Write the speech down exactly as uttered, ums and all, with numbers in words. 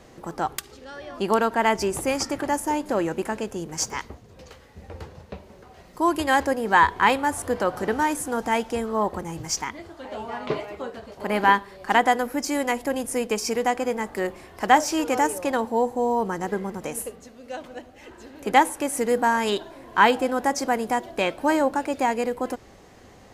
こと、日頃から実践してくださいと呼びかけていました。講義の後にはアイマスクと車椅子の体験を行いました。これは体の不自由な人について知るだけでなく、正しい手助けの方法を学ぶものです。手助けする場合、相手の立場に立って声をかけてあげること